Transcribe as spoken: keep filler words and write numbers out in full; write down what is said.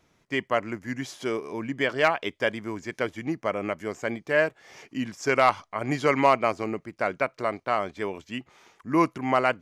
par le virus au Libéria est arrivé aux États-Unis par un avion sanitaire. Il sera en isolement dans un hôpital d'Atlanta en Géorgie. L'autre malade